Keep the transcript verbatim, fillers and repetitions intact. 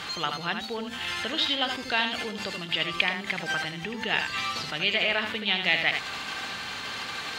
Pelabuhan pun terus dilakukan untuk menjadikan Kabupaten Duga sebagai daerah penyangga daerah